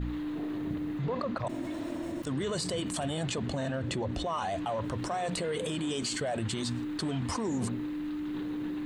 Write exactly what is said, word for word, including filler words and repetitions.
Book a call. The Real Estate Financial Planner to apply our proprietary eighty-eight strategies to improve